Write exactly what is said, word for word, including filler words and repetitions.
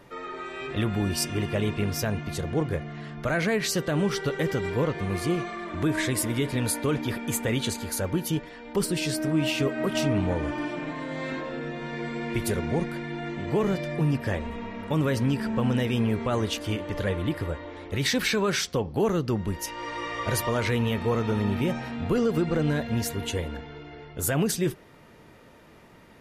Любуясь великолепием Санкт-Петербурга, поражаешься тому, что этот город-музей, бывший свидетелем стольких исторических событий, по существу еще очень молод. Петербург – город уникальный. Он возник по мановению палочки Петра Великого, решившего, что городу быть. Расположение города на Неве было выбрано не случайно. Замыслив